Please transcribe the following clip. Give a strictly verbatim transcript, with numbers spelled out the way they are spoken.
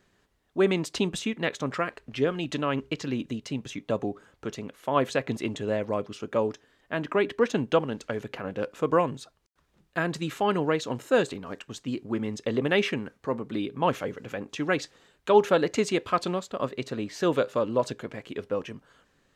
Women's team pursuit next on track. Germany denying Italy the team pursuit double, putting five seconds into their rivals for gold, and Great Britain dominant over Canada for bronze. And the final race on Thursday night was the women's elimination, probably my favourite event to race. Gold for Letizia Paternoster of Italy, silver for Lotte Kopecky of Belgium.